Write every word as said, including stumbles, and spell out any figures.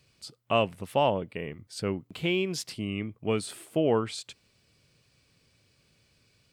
of the Fallout game. So Kane's team was forced